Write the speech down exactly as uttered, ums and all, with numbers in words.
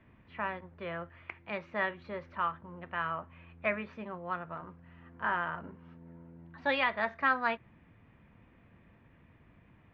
trying to do, instead of just talking about every single one of them. Um, so yeah, that's kind of like